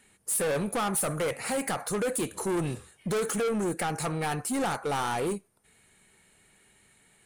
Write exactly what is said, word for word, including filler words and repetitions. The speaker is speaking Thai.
เสริมความสำเร็จให้กับธุรกิจคุณโดยเครื่องมือการทำงานที่หลากหลาย